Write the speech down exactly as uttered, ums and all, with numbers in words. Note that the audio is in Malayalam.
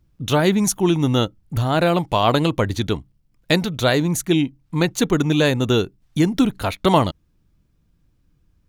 ഡ്രൈവിംഗ് സ്കൂളിൽ നിന്ന് ധാരാളം പാഠങ്ങൾ പഠിച്ചിട്ടും എന്റെ ഡ്രൈവിംഗ് സ്കിൽ മെച്ചപ്പെടുന്നില്ല എന്നത് എന്തൊരു കഷ്ടമാണ്.